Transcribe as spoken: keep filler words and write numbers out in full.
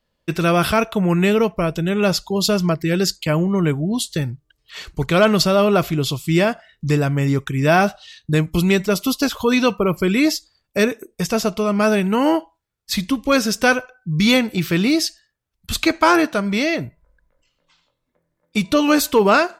de trabajar como negro para tener las cosas materiales que a uno le gusten. Porque ahora nos ha dado la filosofía de la mediocridad, de pues mientras tú estés jodido pero feliz, er, estás a toda madre. No, si tú puedes estar bien y feliz, pues qué padre también. Y todo esto va